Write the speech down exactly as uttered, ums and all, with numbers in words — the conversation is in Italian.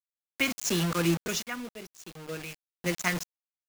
Per singoli, procediamo per singoli, nel senso